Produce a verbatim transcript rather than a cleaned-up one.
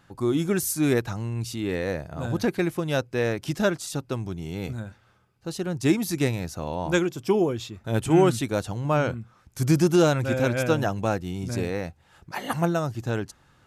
그 이글스의 당시에 네. 호텔 캘리포니아 때 기타를 치셨던 분이 네. 사실은 제임스 갱에서 네 그렇죠 조 월시 네, 조 음. 월시가 정말 음. 드드드드하는 네. 기타를 치던 양반이 네. 이제 말랑말랑한 기타를